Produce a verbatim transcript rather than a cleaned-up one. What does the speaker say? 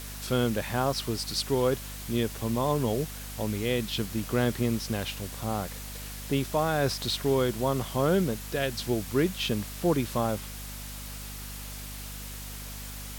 confirmed a house was destroyed near Pomonal on the edge of the Grampians National Park. The fires destroyed one home at Dadsville Bridge and forty-five